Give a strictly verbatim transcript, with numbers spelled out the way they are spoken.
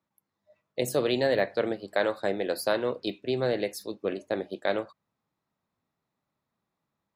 Es sobrina del actor mexicano Jaime Lozano y prima del ex futbolista mexicano Jaime Lozano.